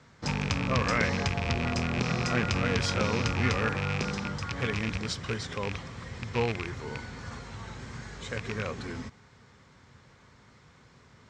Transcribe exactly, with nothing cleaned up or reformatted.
Alright. I'm high as hell, and we are heading into this place called Bullweevil. Check it out, dude.